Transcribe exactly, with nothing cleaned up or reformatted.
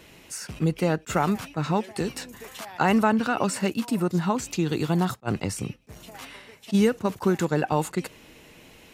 mit der Trump behauptet, Einwanderer aus Haiti würden Haustiere ihrer Nachbarn essen. Hier popkulturell aufgegriffen